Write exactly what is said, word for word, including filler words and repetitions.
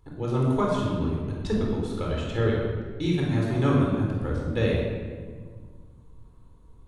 was unquestionably a typical Scottish Terrier, even as we know them at the present day.